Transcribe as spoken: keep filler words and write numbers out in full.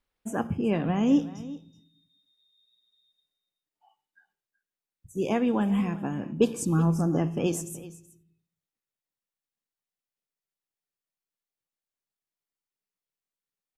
It's up here, right? See, everyone have uh, big smiles on their faces.